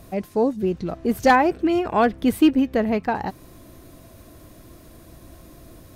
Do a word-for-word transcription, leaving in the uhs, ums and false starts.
Diet for weight loss. इस diet में और किसी भी तरह का